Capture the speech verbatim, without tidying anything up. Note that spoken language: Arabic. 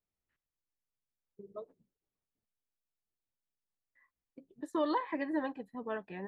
بس والله الحاجات دي زمان كانت فيها بركة يعني.